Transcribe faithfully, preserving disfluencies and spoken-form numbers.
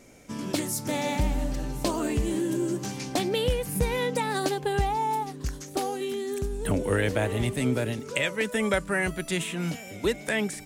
despair for you. Let me send down a prayer for you. Don't worry about anything but in everything by prayer and petition with thanksgiving.